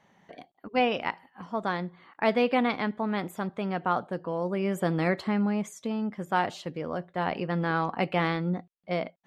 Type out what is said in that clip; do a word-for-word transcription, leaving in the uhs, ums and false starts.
Wait, hold on. Are they going to implement something about the goalies and their time wasting? Because that should be looked at, even though, again, it